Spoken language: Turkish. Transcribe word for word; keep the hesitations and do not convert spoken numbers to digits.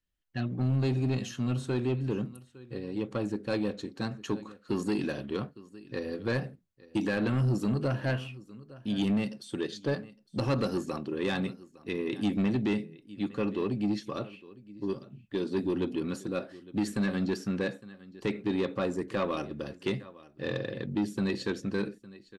Yani bununla ilgili şunları söyleyebilirim. Ee, yapay zeka gerçekten çok hızlı ilerliyor. Ee, ve ilerleme hızını da her yeni süreçte daha da hızlandırıyor. Yani e, ivmeli bir yukarı doğru gidiş var. Bu gözle görülebiliyor. Mesela bir sene öncesinde tek bir yapay zeka vardı belki. Ee, bir sene içerisinde